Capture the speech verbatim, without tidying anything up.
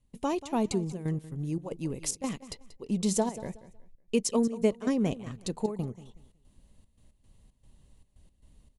If I try to learn from you what you expect, what you desire, it's only that I may act accordingly.